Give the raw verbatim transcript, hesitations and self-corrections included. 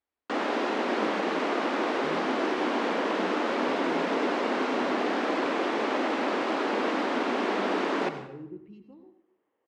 Hello, people.